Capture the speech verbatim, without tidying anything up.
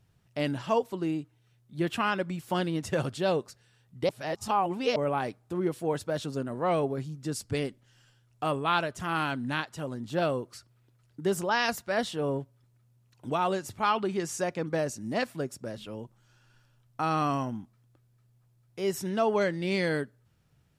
and hopefully you're trying to be funny and tell jokes. That's all we had for like three or four specials in a row where he just spent a lot of time not telling jokes. This last special, while it's probably his second best Netflix special, um, it's nowhere near